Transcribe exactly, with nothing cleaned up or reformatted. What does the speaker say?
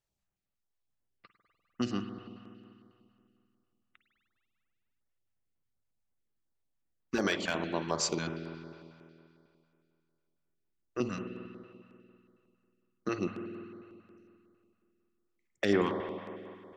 Hı hı. Ne mekanından bahsediyorsun? Hı hı. Hı hı. Eyvah.